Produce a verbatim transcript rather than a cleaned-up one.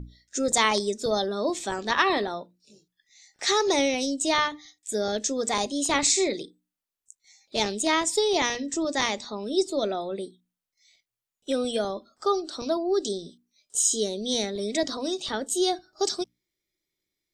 住在一座楼房的二楼，看门人一家则住在地下室里。两家虽然住在同一座楼里，拥有共同的屋顶，且面临着同一条街和同